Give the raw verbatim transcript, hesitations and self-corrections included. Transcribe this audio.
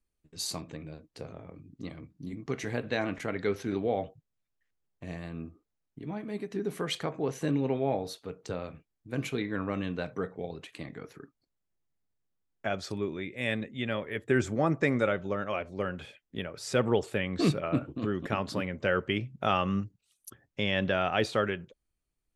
is something that, uh, you know, you can put your head down and try to go through the wall, and you might make it through the first couple of thin little walls, but uh, eventually you're going to run into that brick wall that you can't go through. Absolutely. And, you know, if there's one thing that I've learned, oh, I've learned, you know, several things uh, through counseling and therapy. Um, and uh, I started